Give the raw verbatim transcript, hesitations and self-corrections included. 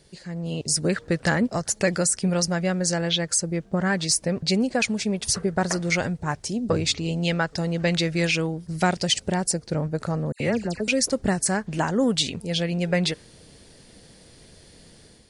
ani złych pytań. Od tego, z kim rozmawiamy, zależy, jak sobie poradzi z tym. Dziennikarz musi mieć w sobie bardzo dużo empatii, bo jeśli jej nie ma, to nie będzie wierzył w wartość pracy, którą wykonuje, dlatego że jest to praca dla ludzi. Jeżeli nie będzie